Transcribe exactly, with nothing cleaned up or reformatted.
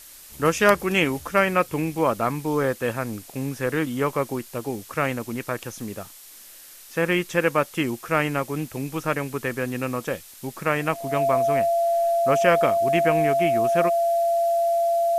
러시아군이 우크라이나 동부와 남부에 대한 공세를 이어가고 있다고 우크라이나군이 밝혔습니다. 세르히 체레바티 우크라이나군 동부사령부 대변인은 어제 우크라이나 국영방송에 러시아가 우리 병력이 요새로